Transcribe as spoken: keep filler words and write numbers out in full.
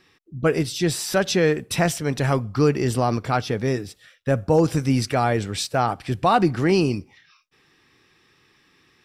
but it's just such a testament to how good Islam Makhachev is that both of these guys were stopped. Because Bobby Green,